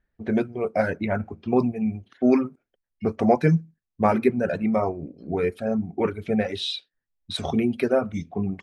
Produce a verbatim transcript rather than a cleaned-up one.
كنت مدمن آه، يعني كنت مدمن فول بالطماطم مع الجبنه القديمه و- وفاهم ورغيفين عيش سخنين كده بيكون